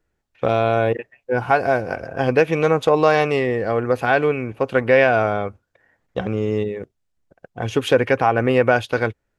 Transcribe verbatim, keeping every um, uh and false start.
ف ح- اهدافي ان انا ان شاء الله يعني، او اللي بسعى له ان الفتره الجايه يعني هشوف شركات عالميه بقى اشتغل